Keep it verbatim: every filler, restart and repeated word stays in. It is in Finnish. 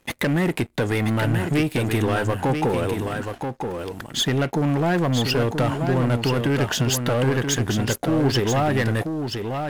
ehkä merkittävimmän viikinkilaivakokoelman, sillä kun laivamuseota vuonna tuhatyhdeksänsataayhdeksänkymmentäkuusi laajennettiin